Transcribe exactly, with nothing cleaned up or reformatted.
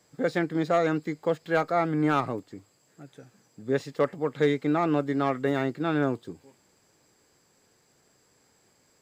patient मिसा एमती कष्ट आका निया होची अच्छा बेसी चटपट है कि ना नदी नाल डे आई कि ना नेउचु